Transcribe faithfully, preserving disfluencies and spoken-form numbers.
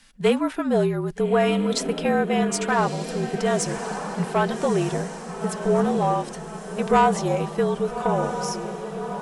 They were familiar with the way in which the caravans traveled through the desert. In front of the leader is borne aloft a brazier filled with coals.